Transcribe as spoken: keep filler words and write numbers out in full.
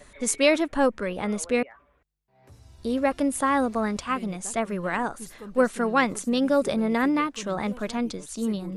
the spirit of popery and the spirit irreconcilable antagonists everywhere else, were for once mingled in an unnatural and portentous union.